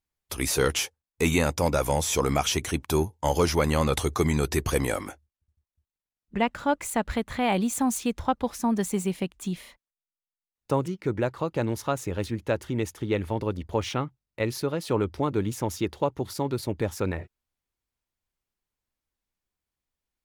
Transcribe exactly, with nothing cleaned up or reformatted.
Research, ayez un temps d'avance sur le marché crypto en rejoignant notre communauté premium. BlackRock s'apprêterait à licencier trois pour cent de ses effectifs. Tandis que BlackRock annoncera ses résultats trimestriels vendredi prochain, elle serait sur le point de licencier trois pour cent de son personnel.